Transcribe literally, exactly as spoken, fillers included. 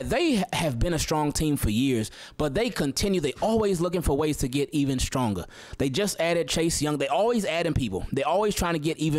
They have been a strong team for years, but they continue. They always looking for ways to get even stronger. They just added Chase Young. They always adding people. They always trying to get even